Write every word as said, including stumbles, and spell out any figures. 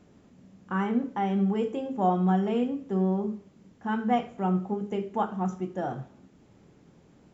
I'm I'm waiting for Marlene to come back from Khoo Teck Puat Hospital